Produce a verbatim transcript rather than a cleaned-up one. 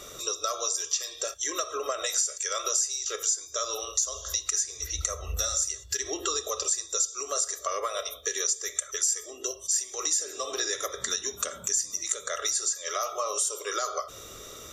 los nahuas de ochenta y una pluma anexa, quedando así representado un tzontli que significa abundancia, tributo de cuatrocientas plumas que pagaban al imperio azteca. El segundo simboliza el nombre de Acapetlayuca, que significa carrizos en el agua o sobre el agua.